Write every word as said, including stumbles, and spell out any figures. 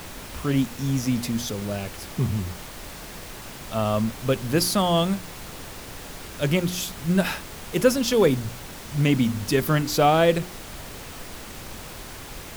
pretty easy to select. Mm-hmm. Um, but this song, again, sh- n- it doesn't show a maybe different side,